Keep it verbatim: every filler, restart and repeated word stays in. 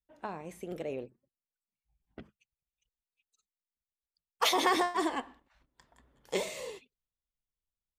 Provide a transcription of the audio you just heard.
Ah, es increíble.